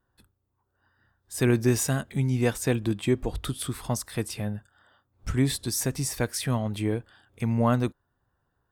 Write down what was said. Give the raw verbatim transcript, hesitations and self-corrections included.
C'est le dessein universel de Dieu pour toute souffrance chrétienne, plus de satisfaction en Dieu et moins de